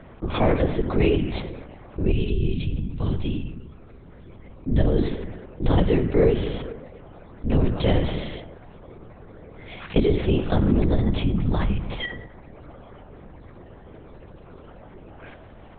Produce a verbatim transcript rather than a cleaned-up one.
Heart of the great radiating body knows neither birth nor death. It is the unrelenting light.